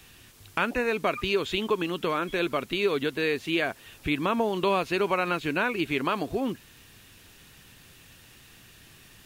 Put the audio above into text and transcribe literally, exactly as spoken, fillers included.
Antes del partido, cinco minutos antes del partido, yo te decía, firmamos un dos a cero para Nacional y firmamos juntos.